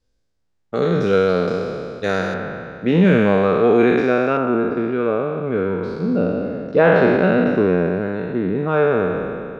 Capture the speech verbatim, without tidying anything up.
Öyle. Yani bilmiyorum valla o öğretilenler öğretebiliyorlar mı bilmiyorum da gerçekten bu yani bildiğin hayvan.